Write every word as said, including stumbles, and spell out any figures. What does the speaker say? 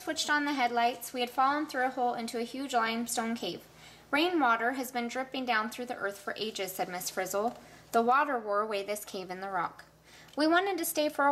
Switched on the headlights, we had fallen through a hole into a huge limestone cave. Rainwater has been dripping down through the earth for ages, said Miss Frizzle. The water wore away this cave in the rock. We wanted to stay for a